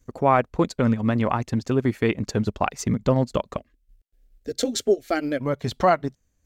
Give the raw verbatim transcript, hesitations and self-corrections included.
Required points only on menu items, delivery fee and terms apply. See mcdonalds dot com. The TalkSport Fan Network is proudly